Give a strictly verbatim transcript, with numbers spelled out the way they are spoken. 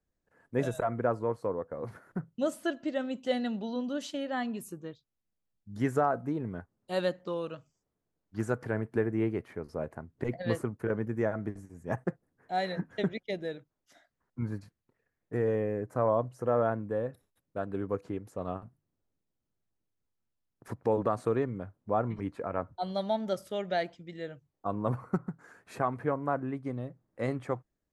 Neyse sen biraz zor sor bakalım. Mısır piramitlerinin bulunduğu şehir hangisidir? Giza değil mi? Evet, doğru. Giza piramitleri diye geçiyor zaten. Tek Evet, Mısır piramidi diyen biziz yani. aynen. Tebrik ederim. Ee, tamam, sıra bende. Ben de bir bakayım sana. Futboldan sorayım mı? Var mı hiç aran? Anlamam da sor, belki bilirim. Anlam. Şampiyonlar Ligi'ni en çok